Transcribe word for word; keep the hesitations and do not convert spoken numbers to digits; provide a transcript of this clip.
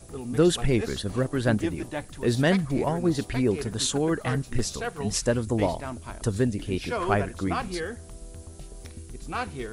Those papers have represented you as men who always appeal to the sword and pistol instead of the law to vindicate your private greeds. It's not here.